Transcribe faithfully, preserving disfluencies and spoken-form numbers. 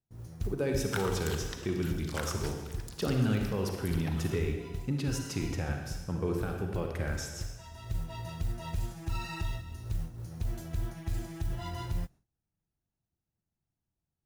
Without supporters, it wouldn't be possible. Join Nightfalls Premium today in just two taps on both Apple Podcasts.